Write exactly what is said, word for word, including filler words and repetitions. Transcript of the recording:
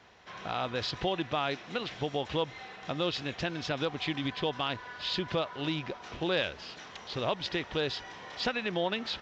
Uh, they're supported by Middlesbrough Football Club, and those in attendance have the opportunity to be told by Super League players. So the hubs take place Saturday mornings